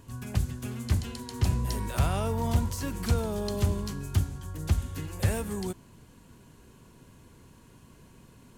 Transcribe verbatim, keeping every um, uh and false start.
And I want to go everywhere.